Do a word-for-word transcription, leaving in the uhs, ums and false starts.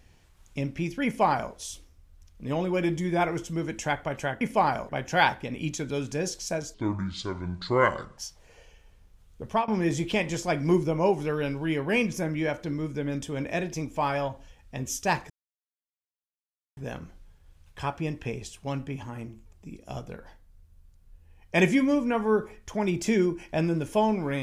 M P three files. And the only way to do that was to move it track by track, file by track, and each of those discs has thirty-seven tracks. The problem is you can't just like move them over there and rearrange them. You have to move them into an editing file and stack them. Copy and paste one behind the other. And if you move number twenty-two and then the phone rings,